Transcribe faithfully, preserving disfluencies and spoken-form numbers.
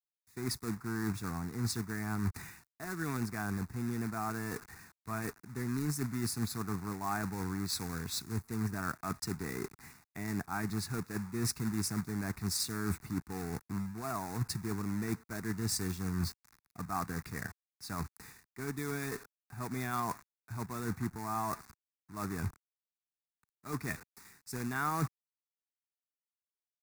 Facebook groups or on Instagram. Everyone's got an opinion about it, but there needs to be some sort of reliable resource with things that are up to date. And I just hope that this can be something that can serve people well to be able to make better decisions about their care. So go do it. Help me out. Help other people out. Love you. Okay, so now